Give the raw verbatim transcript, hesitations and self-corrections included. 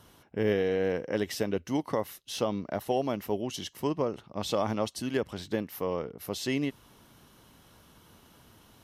øh, Alexander Durkov, som er formand for russisk fodbold, og så er han også tidligere præsident for, for Zenit.